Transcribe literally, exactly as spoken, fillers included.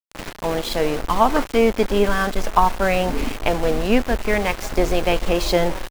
I want to show you all the food the D Lounge is offering, and when you book your next Disney vacation,